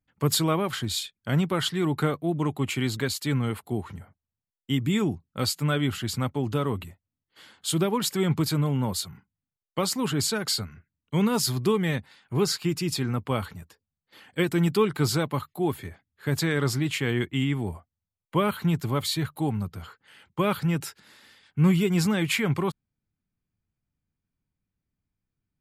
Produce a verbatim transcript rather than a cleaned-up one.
Поцеловавшись, они пошли рука об руку через гостиную в кухню. И Билл, остановившись на полдороги, с удовольствием потянул носом. «Послушай, Саксон, у нас в доме восхитительно пахнет. Это не только запах кофе, хотя я различаю и его. Пахнет во всех комнатах. Пахнет, ну я не знаю чем, просто...»